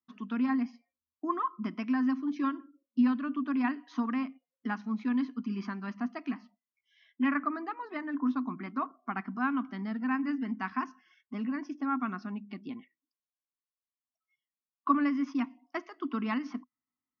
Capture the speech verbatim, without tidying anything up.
tutoriales, uno de teclas de función y otro tutorial sobre las funciones utilizando estas teclas. Les recomendamos vean el curso completo para que puedan obtener grandes ventajas del gran sistema Panasonic que tienen. Como les decía, este tutorial se